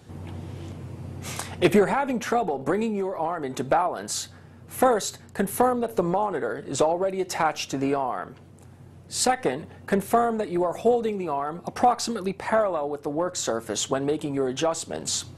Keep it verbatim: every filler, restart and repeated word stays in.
If you're having trouble bringing your arm into balance, first, confirm that the monitor is already attached to the arm. Second, confirm that you are holding the arm approximately parallel with the work surface when making your adjustments.